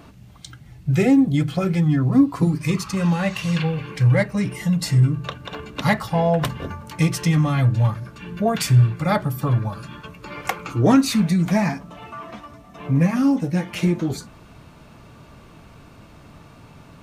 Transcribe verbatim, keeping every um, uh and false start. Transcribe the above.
Then you plug in your Roku H D M I cable directly into, I call H D M I one or two, but I prefer one. Once you do that, now that that cable's